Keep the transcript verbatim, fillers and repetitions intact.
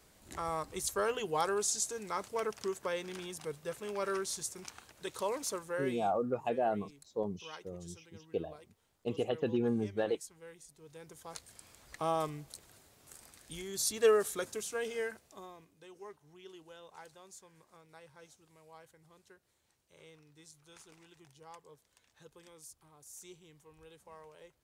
Um, it's fairly water resistant, not waterproof by any means, but definitely water resistant. The colors are very, يعني اقول له حاجه ما تخصهمش مش مشكله يعني. انت الحته دي بالنسبه لك very easy to identify. Um, you see the reflectors right here. Um, they work really well. I've done some uh, night hikes with my wife and Hunter, and this does a really good job of helping us uh, see him from really far away.